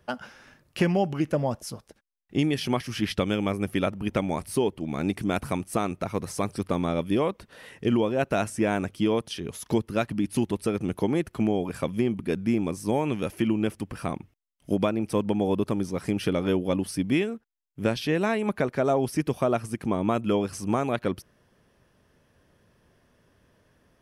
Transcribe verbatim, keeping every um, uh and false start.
כמו ברית המועצות. אם יש משהו שהשתמר מאז נפילת ברית המועצות, הוא מעניק מעט חמצן תחת הסנקציות המערביות, אלו הרי התעשייה הענקיות שעוסקות רק בייצור תוצרת מקומית, כמו רכבים, בגדים, מזון ואפילו נפט ופחם. רובן נמצאות במורדות המזרחים של הרי אורל וסיביר, והשאלה אם הכלכלה הרוסית תוכל להחזיק מעמד לאורך זמן רק על